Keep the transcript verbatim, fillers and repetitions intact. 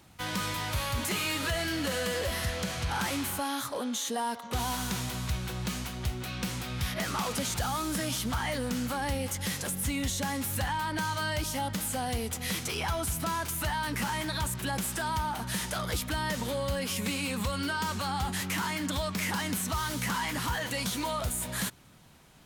Die Windel, einfach unschlagbar. Im Auto stauen sich meilenweit, das Ziel scheint fern, aber ich hab Zeit. Die Ausfahrt fern, kein Rastplatz da, doch ich bleib ruhig, wie wunderbar. Kein Druck, kein Zwang, kein Halt, ich muss